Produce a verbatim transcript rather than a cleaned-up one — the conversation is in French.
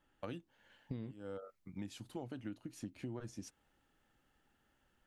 Paris. Mmh. Et, euh, mais surtout, en fait, le truc, c'est que, ouais, c'est ça.